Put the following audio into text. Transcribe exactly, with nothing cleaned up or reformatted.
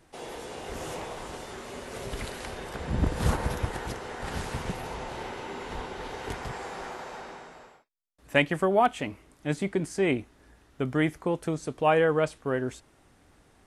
Thank you for watching. As you can see, the Breathe Cool two Supply Air respirators